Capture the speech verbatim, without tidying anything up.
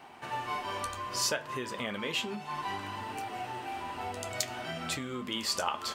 set his animation to be stopped.